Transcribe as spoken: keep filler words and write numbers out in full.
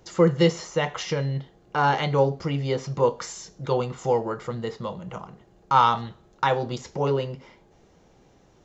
for this section uh, and all previous books going forward from this moment on. Um, I will be spoiling